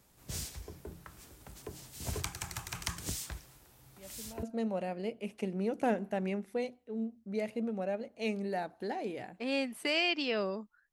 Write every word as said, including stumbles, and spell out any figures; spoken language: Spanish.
Viaje más memorable es que el mío tam- también fue un viaje memorable en la playa. ¿En serio?